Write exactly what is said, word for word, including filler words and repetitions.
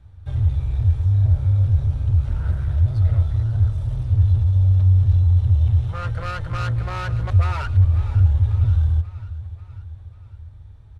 Come on, come on, come on, come on, come on.